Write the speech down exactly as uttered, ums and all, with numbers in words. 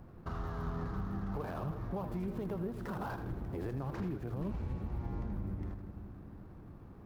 Well, what do you think of this color? Is it not beautiful?